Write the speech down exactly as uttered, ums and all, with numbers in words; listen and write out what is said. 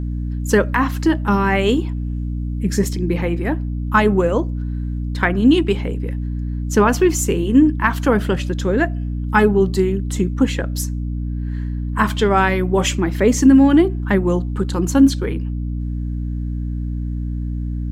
So after I, existing behaviour, I will, tiny new behaviour. So as we've seen, after I flush the toilet, I will do two push-ups. After I wash my face in the morning, I will put on sunscreen.